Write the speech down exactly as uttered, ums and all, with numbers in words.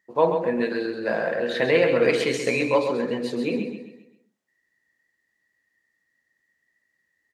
وهم إن ال الخلية ما بقتش تستجيب أصلًا للأنسولين